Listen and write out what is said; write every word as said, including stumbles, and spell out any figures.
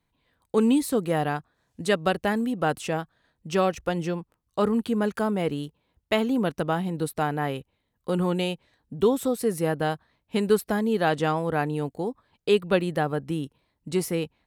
انیس سو گیارہ جب برطانوی بادشاہ جارج پنجم اور ان کی ملکہ میری پہلی مرتبہ ہندوستان آئے انہوں نے دو سو سے زیادہ ہندوستانی راجاؤں رانیوں کو ایک بڑی دعوت دی جسے